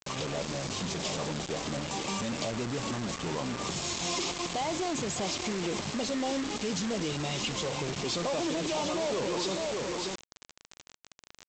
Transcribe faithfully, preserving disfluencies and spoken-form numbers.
Dələrlə, kimsə kitabını yaxmaq. Yəni, ədəbiyyatla mutlu olamıyor. Bəzənsə səs-küylü. Məsələn, mənim hecimə deyil, mənim kimsə oxuyur. Oxumuşam, canım oxuyur.